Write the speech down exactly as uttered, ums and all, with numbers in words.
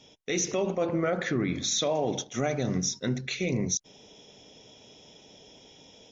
They spoke about Mercury, salt, dragons, and kings.